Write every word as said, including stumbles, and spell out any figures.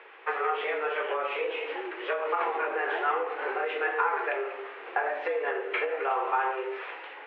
Mam przyjemność ogłosić, że uchwałą wewnętrzną uznaliśmy aktem elekcyjnym dyplom pani